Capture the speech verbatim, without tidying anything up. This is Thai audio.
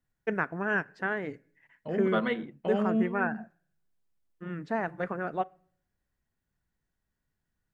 ก็หนักมากใช่โอ้คือตอนไม่โอ้ด้วยความที่ว่าอืมใช่ด้วยความที่ว่าเรา